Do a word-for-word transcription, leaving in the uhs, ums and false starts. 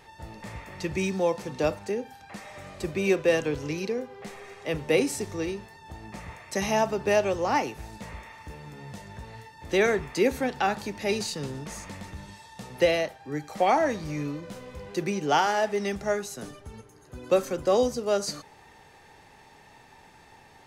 to be more productive, to be a better leader, and basically to have a better life. There are different occupations that require you to be live and in person. But for those of us